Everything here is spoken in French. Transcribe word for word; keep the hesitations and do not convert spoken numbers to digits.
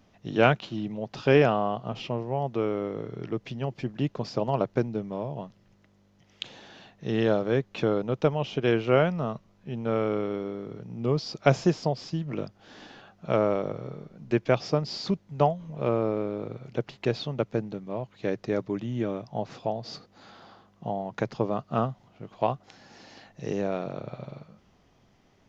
Il y a un qui montrait un, un changement de l'opinion publique concernant la peine de mort, et avec, euh, notamment chez les jeunes, une, euh, une hausse assez sensible euh, des personnes soutenant euh, l'application de la peine de mort, qui a été abolie euh, en France en quatre-vingt-un, je crois. Et euh,